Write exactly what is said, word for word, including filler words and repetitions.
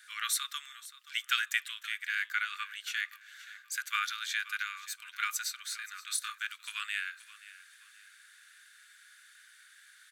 V Rosatomu lítaly titulky, kde Karel Havlíček se tvářil, že teda spolupráce s Rusy na dostavbě Dukovan je.